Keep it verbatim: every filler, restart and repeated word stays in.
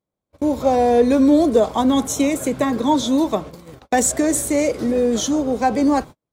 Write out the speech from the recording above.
Pour euh, le monde en entier, c'est un grand jour parce que c'est le jour où Rabbeinu